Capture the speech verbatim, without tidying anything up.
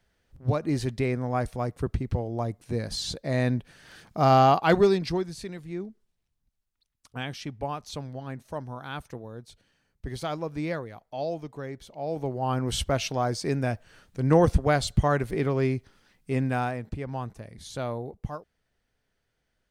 what is a day in the life like for people like this. And uh, I really enjoyed this interview. I actually bought some wine from her afterwards because I love the area. All the grapes, all the wine was specialized in the, the northwest part of Italy in, uh, in Piemonte. So part